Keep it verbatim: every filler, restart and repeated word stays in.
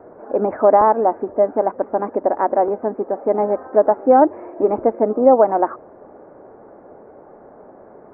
eh, mejorar la asistencia a las personas que atraviesan situaciones de explotación, y en este sentido, bueno, la